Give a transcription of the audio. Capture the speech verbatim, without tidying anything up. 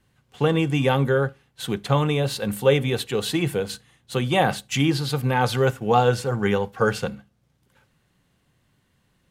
Pliny the Younger, Suetonius, and Flavius Josephus. So yes, Jesus of Nazareth was a real person.